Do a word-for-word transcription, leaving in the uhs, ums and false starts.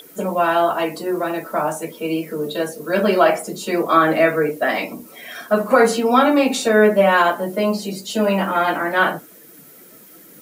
Once in a while, I do run across a kitty who just really likes to chew on everything. Of course, you want to make sure that the things she's chewing on are not